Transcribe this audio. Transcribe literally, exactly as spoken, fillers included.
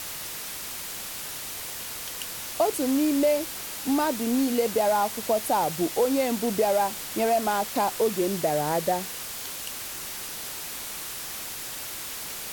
Otu n'ime mmadụ niile bịara akwụkwọ taa bụ onye mbụ bịara nyere m aka oge m dara ada.